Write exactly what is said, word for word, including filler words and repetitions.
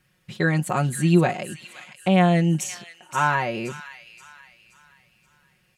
appearance on Z-Way. And I